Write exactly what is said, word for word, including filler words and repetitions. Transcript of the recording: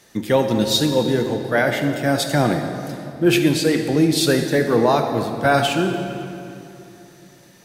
Killed in a single vehicle crash in Cass County. Michigan State Police say Tabor Lock was a pasture